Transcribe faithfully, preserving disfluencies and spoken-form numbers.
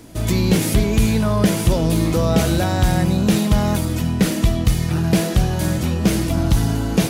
Fino in fondo all'anima, all'anima.